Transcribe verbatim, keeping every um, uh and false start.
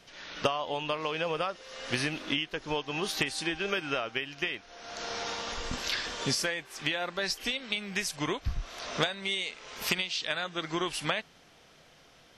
Daha onlarla oynamadan bizim iyi takım olduğumuz tescil edilmedi daha. Belli değil. He said we are best team in this group. When we finish another group's match